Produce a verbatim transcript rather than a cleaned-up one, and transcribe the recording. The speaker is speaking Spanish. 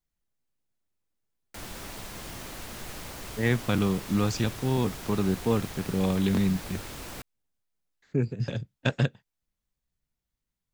Epa, lo, lo hacía por, por deporte probablemente.